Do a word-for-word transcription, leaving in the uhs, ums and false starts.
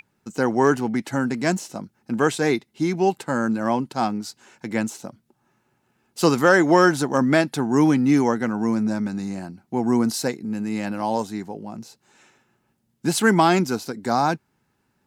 that their words will be turned against them. In verse eight, he will turn their own tongues against them. So the very words that were meant to ruin you are going to ruin them in the end, will ruin Satan in the end and all his evil ones. This reminds us that God